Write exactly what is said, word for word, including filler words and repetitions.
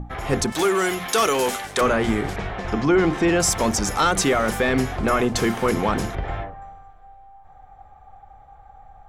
head to blue room dot org dot a u. The Blue Room Theatre sponsors R T R F M ninety-two point one.